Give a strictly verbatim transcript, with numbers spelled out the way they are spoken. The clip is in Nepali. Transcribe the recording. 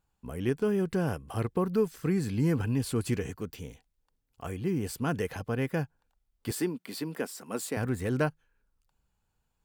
मैले त एउटा भरपर्दो फ्रिज लिएँ भन्ने सोचिरहेको थिएँ। अहिले यसमा देखा परेका किसिम किसिमका समस्याहरू झेल्दा